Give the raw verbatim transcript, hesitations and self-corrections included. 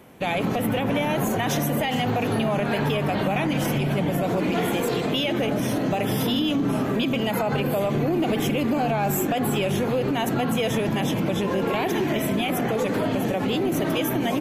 Их поздравлять. Наши социальные партнеры, такие как Барановичский хлебозавод, Елисейский пекарь, Бархим, мебельная фабрика Лагуна, в очередной раз поддерживают нас, поддерживают наших пожилых граждан, присоединяются тоже к поздравлению, соответственно,